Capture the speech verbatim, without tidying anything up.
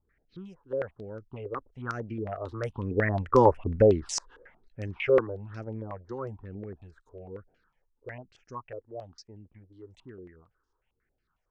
He, therefore, gave up the idea of making Grand Gulf a base, and Sherman having now joined him with his corps, Grant struck at once into the interior.